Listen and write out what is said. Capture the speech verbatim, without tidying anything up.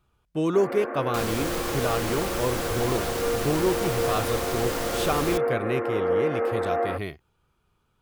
Polo کے قوانین کھلاڑیوں اور گھوڑوں دونوں کی حفاظت کو شامل کرنے کے لیے لکھے جاتے ہیں۔